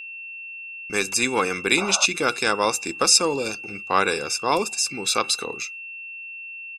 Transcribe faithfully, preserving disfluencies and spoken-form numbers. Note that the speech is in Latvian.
Mēs dzīvojam brīnišķīgākajā valstī pasaulē, un pārējās valstis mūs apskauž.